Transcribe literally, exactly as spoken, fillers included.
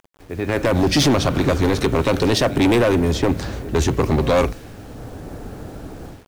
Etcétera, muchísimas aplicaciones que, por lo tanto, en esa primera dimensión del supercomputador